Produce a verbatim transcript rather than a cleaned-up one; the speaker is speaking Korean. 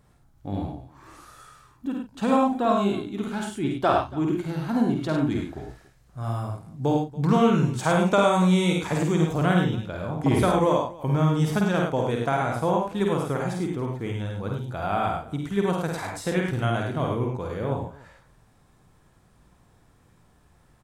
어. 근데 자유한국당이 이렇게 할 수도 있다. 뭐 이렇게 하는 입장도 있고. 아, 뭐 물론 자유한국당이 가지고 있는 권한이니까요. 법상으로 엄연히 선진화법에 따라서 필리버스터를 할 수 있도록 되어 있는 거니까 이 필리버스터 자체를 비난하기는 어려울 거예요.